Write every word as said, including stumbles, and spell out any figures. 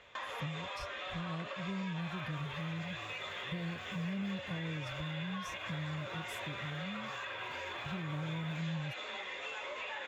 felt that you'll never get ahead, that money always wins and it's the end. Hello, my name is